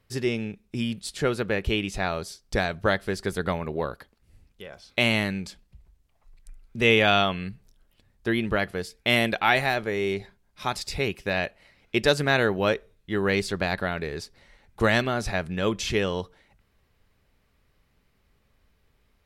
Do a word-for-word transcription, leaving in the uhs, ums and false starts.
visiting, he shows up at Katie's house to have breakfast because they're going to work. Yes. And they, um, they're eating breakfast. And I have a hot take that it doesn't matter what your race or background is. Grandmas have no chill.